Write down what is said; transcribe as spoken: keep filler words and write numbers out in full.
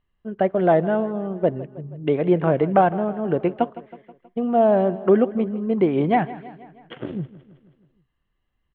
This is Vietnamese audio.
tay còn lại nó vẫn để cái điện thoại ở trên bàn, nó nó lướt TikTok. Nhưng mà đôi lúc mình mình để ý nhá,